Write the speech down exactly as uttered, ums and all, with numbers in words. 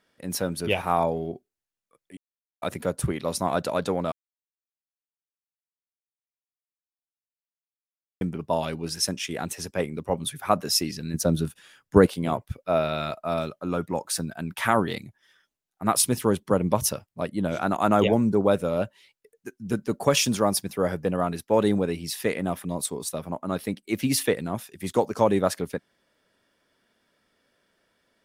in terms of yeah. how. I think I tweeted last night. I, I don't want to. By was essentially anticipating the problems we've had this season in terms of breaking up uh, uh, low blocks and, and carrying, and that's Smith Rowe's bread and butter. Like you know, and and I yeah. wonder whether the the questions around Smith Rowe have been around his body and whether he's fit enough and that sort of stuff. And, and I think if he's fit enough, if he's got the cardiovascular fit.